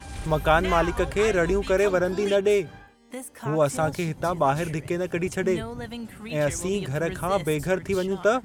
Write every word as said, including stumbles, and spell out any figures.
मकान मालिक खे रड़ियूं करे वरंदी न ॾे। हू असां खे हितां ॿाहिरि धिके न कढी छॾे ऐं असीं घर खां बेघर थी वञूं त?